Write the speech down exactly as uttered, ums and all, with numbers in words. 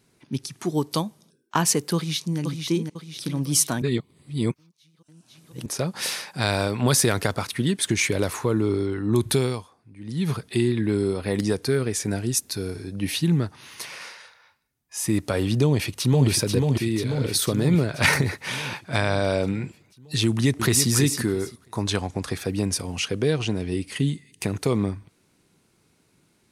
mais qui pour autant a cette originalité qui l'en distingue. D'ailleurs, ça. Euh, moi, c'est un cas particulier puisque je suis à la fois le, l'auteur du livre et le réalisateur et scénariste euh, du film. C'est pas évident, effectivement, de s'adapter euh, soi-même. euh, j'ai oublié de préciser que quand j'ai rencontré Fabienne Servan-Schreiber, je n'avais écrit qu'un tome.